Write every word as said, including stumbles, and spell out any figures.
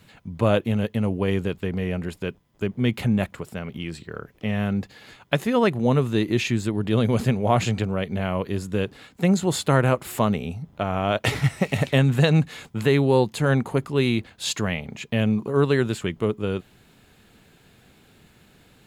but in a in a way that they may under, that they may connect with them easier. And I feel like one of the issues that we're dealing with in Washington right now is that things will start out funny, uh, and then they will turn quickly strange. And earlier this week, both the